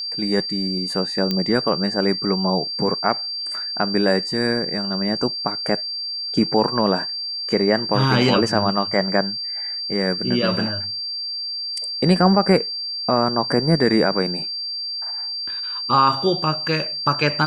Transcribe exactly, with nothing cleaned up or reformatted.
lihat di sosial media kalau misalnya belum mau pour up, ambil aja yang namanya tuh paket Kiporno lah. Kirian Ah iya Polking sama benar. Noken kan. Iya Iya bener-bener. benar. Ini kamu pakai eh, Nokennya dari apa ini? Aku pakai paketan